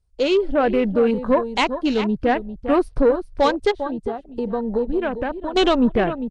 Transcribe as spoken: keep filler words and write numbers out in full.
এই হ্রদের দৈর্ঘ্য এক কিলোমিটার, প্রস্থ পঞ্চাশ মিটার এবং গভীরতা পনেরো মিটার।